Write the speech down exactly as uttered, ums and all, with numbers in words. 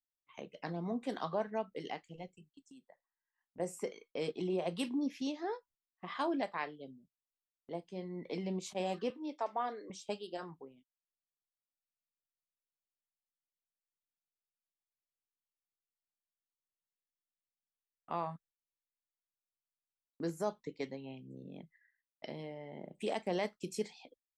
حاجة أنا ممكن أجرب الأكلات الجديدة، بس اللي يعجبني فيها هحاول أتعلمه، لكن اللي مش هيعجبني طبعا مش هاجي جنبه يعني. اه، بالظبط كده يعني. آه في أكلات كتير